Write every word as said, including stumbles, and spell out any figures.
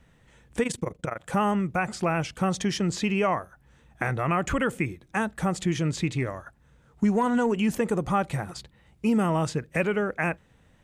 Facebook.com backslash ConstitutionCTR, and on our Twitter feed at ConstitutionCTR. We want to know what you think of the podcast. Email us at editor at